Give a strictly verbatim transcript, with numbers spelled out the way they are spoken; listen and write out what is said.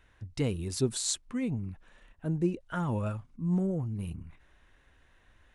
days of spring, and the hour morning.